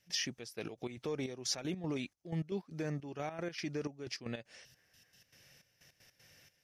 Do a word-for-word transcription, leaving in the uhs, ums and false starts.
și peste locuitorii Ierusalimului un duh de îndurare și de rugăciune.